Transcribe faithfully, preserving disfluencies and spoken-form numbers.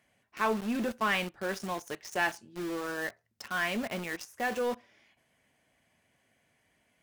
how you define personal success, your time and your schedule,